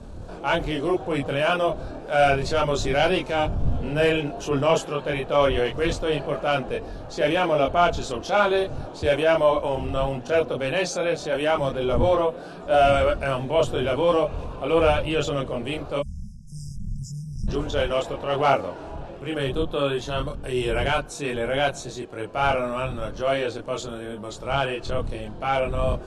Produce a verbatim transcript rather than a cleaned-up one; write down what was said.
Anche il gruppo italiano eh, diciamo, si radica nel, sul nostro territorio e questo è importante. Se abbiamo la pace sociale, se abbiamo un, un certo benessere, se abbiamo del lavoro, eh, un posto di lavoro, allora io sono convinto di giungere al nostro traguardo. Prima di tutto diciamo, i ragazzi e le ragazze si preparano, hanno una gioia se possono dimostrare ciò che imparano